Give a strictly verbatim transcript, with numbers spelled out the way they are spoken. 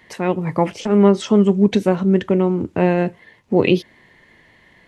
zwei Euro verkauft. Ich habe immer schon so gute Sachen mitgenommen, äh, wo ich